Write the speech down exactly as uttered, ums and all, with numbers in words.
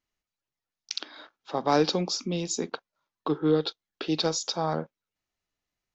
Verwaltungsmäßig gehört Peterstal